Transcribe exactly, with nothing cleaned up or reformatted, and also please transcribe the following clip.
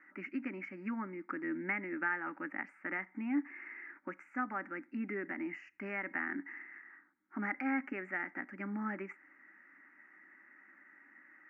és igenis egy jól működő, menő vállalkozást szeretnél, hogy szabad vagy időben és térben, ha már elképzelted, hogy a Maldiv